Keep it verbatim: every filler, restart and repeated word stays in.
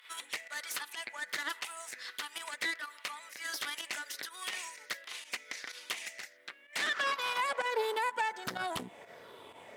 Body soft like waterproof. I mean water don't confuse when it comes to you. Nobody, nobody, nobody know.